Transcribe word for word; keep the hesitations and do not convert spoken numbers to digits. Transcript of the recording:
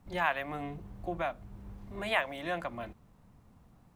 อย่าเลยมึงกูแบบไม่อยากมีเรื่องกับมัน